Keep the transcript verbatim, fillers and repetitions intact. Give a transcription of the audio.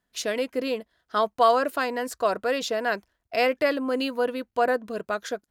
क्षणिक रीण हांव पॉवर फायनान्स कॉर्पोरेशन त एअरटेल मनी वरवीं परत भरपाक शकता?